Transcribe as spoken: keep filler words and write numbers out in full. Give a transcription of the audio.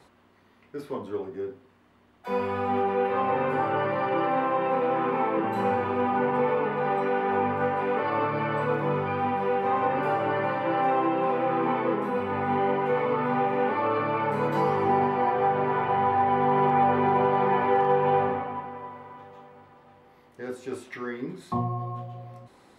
This one's really good. It's just strings.